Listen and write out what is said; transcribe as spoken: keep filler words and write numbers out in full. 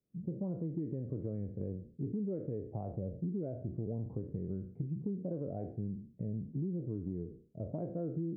Just want to thank you again for joining us today. If you enjoyed today's podcast, we do ask you for one quick favor. Could you please head over to iTunes and leave us a review? A five-star review